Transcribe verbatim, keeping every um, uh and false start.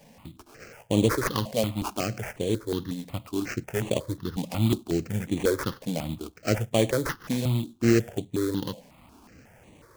Und das ist auch dann die starke State, wo die katholische Kirche auch mit ihrem Angebot in die Gesellschaft hineinwirkt. Also bei ganz vielen Eheproblemen,